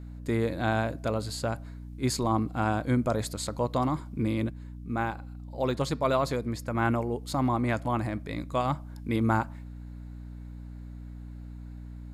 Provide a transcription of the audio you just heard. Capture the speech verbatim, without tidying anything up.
tällaisessa islam-ympäristössä kotona, niin mä, oli tosi paljon asioita, mistä mä en ollut samaa mieltä vanhempiinkaan, niin mä